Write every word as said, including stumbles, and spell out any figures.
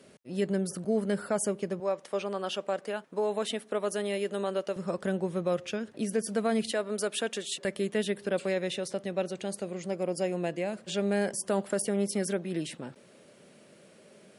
Jednym z głównych haseł, kiedy była tworzona nasza partia, było właśnie wprowadzenie jednomandatowych okręgów wyborczych i zdecydowanie chciałabym zaprzeczyć takiej tezie, która pojawia się ostatnio bardzo często w różnego rodzaju mediach, że my z tą kwestią nic nie zrobiliśmy.